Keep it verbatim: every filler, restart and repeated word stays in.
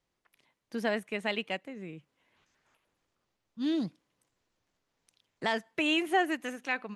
¿Tú sabes qué es alicate? Sí. Mm, las pinzas, entonces, claro, como